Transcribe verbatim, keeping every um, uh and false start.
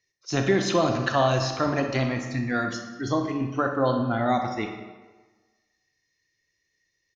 Severe swelling can cause permanent damage to nerves, resulting in peripheral neuropathy.